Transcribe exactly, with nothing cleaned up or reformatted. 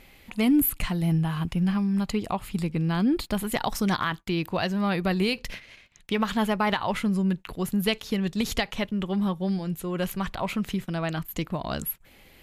Adventskalender, den haben natürlich auch viele genannt. Das ist ja auch so eine Art Deko. Also wenn man überlegt, wir machen das ja beide auch schon so mit großen Säckchen, mit Lichterketten drumherum und so. Das macht auch schon viel von der Weihnachtsdeko aus.